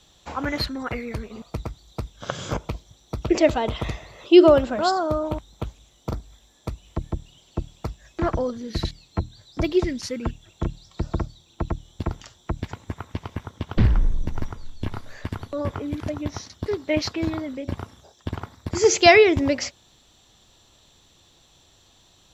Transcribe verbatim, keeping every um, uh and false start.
I'm in a small area right now. I'm terrified. You go in first. Oh. How old is this? I think he's in city. Well, it's like it's big, scarier than big. This is scarier than big.